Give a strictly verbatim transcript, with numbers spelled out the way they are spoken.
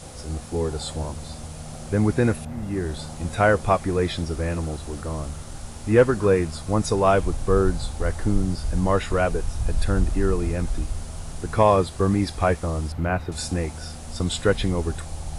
in the Florida swamps. Then within a few years, entire populations of animals were gone. The Everglades, once alive with birds, raccoons, and marsh rabbits, had turned eerily empty. The cause, Burmese pythons, massive snakes, some stretching over